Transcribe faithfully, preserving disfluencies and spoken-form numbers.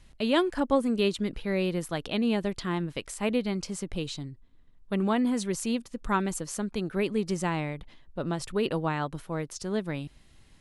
A young couple's engagement period is like any other time of excited anticipation, when one has received the promise of something greatly desired, but must wait a while before its delivery.